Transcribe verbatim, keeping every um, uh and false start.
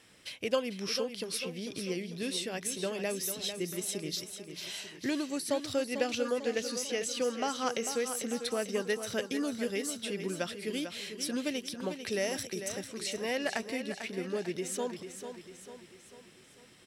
Et dans les bouchons qui ont suivi, il y a eu deux suraccidents et là aussi des blessés légers. Le nouveau centre d'hébergement de l'association Mara S O S C'est le Toit vient d'être inauguré, situé boulevard Curie. Ce nouvel équipement clair et très fonctionnel accueille depuis le mois de décembre